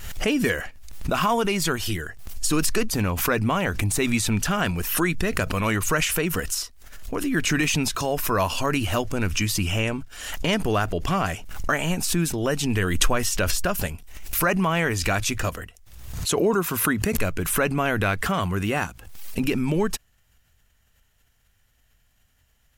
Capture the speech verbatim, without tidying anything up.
Hey there. The holidays are here, so it's good to know Fred Meyer can save you some time with free pickup on all your fresh favorites. Whether your traditions call for a hearty helping of juicy ham, ample apple pie, or Aunt Sue's legendary twice-stuffed stuffing, Fred Meyer has got you covered. So order for free pickup at fred meyer dot com or the app and get more time.